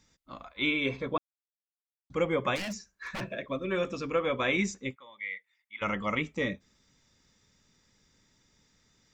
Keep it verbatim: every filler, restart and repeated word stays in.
Ah, y es que cuando su propio país, cuando uno le gusta su propio país, es como que, y lo recorriste.